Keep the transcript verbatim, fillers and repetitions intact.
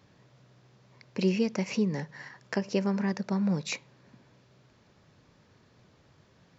привет афина как я вам рада помочь